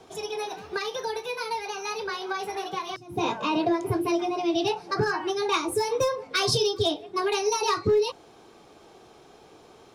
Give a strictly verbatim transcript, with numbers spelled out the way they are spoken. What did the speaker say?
Mic കൊടുക്കുന്നതാണ് ഇവരെല്ലാരും mind voice എന്ന് എനിക്കറിയാം. ആരോട് വന്ന് സംസാരിക്കുന്നതിന് വേണ്ടിയിട്ട് അപ്പൊ നിങ്ങളുടെ സ്വന്തം ഐശ്വര്യക്ക് നമ്മുടെ എല്ലാവരും അപ്പൂനെ